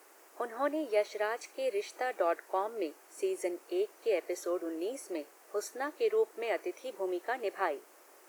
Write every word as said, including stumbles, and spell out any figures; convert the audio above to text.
उन्होंने यशराज के रिश्ता डॉट कॉम में सीजन एक के एपिसोड उन्नीस में हुस्ना के रूप में अतिथि भूमिका निभाई।